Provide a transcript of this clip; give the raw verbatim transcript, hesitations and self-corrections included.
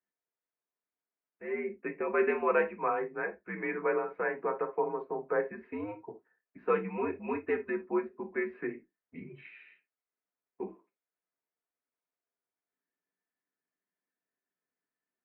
Eita, então vai demorar demais, né? Primeiro vai lançar em plataformas como P S cinco e só de muito, muito tempo depois pro P C. Ixi.